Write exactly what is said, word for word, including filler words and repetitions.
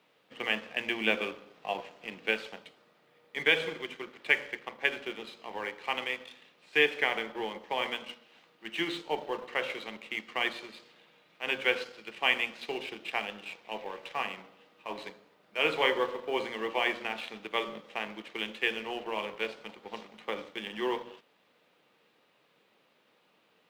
implement a new level of investment. Investment which will protect the competitiveness of our economy, safeguard and grow employment, reduce upward pressures on key prices, and address the defining social challenge of our time, housing. That is why we're proposing a revised National Development Plan which will entail an overall investment of one hundred twelve billion euro